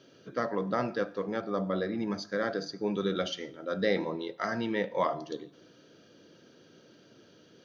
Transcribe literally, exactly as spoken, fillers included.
spettacolo Dante è attorniato da ballerini mascherati a secondo della scena, da demoni, anime o angeli.